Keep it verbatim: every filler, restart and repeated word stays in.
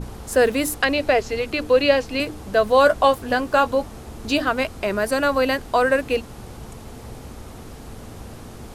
service आनी facility बरी आसली the war of Lanka book जी हांवें एमॅझॉना वयल्यान ऑर्डर केल्ली